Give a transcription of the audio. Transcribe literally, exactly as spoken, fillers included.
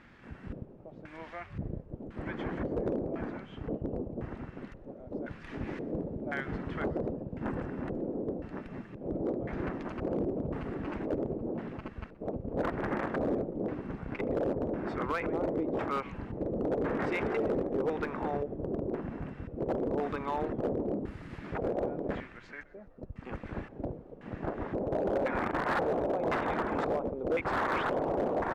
Crossing over bridge of Letters. Down to Twickenham. Right beach for safety, you're holding all, holding all. For safety? Yeah. Slacking the brakes.